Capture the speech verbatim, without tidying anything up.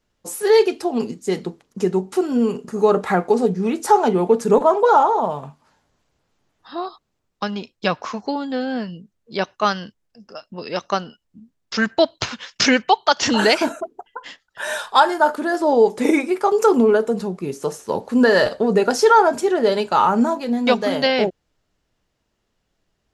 쓰레기통 이제 높, 이게 높은 그거를 밟고서 유리창을 열고 들어간 거야. 헉? 아니, 야, 그거는 약간, 그, 뭐, 약간, 불법, 불법 같은데? 아니, 나 그래서 되게 깜짝 놀랐던 적이 있었어. 근데, 어, 내가 싫어하는 티를 내니까 안 하긴 야, 했는데, 근데, 어,